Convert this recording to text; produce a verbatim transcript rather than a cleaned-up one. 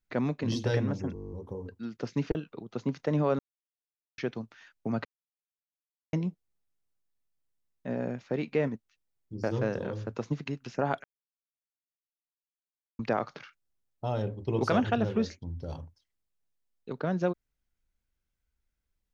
كان ممكن مش ده كان دايما مثلا بيبقى قوي. التصنيف ال... والتصنيف التاني هو نشأتهم ومكان تاني. آه، فريق جامد. ف... ف... بالظبط اه. فالتصنيف الجديد بصراحة ممتع أكتر. اه، هي البطولة وكمان بصراحة خلى كده فلوس، بقت ممتعة أكتر. وكمان زود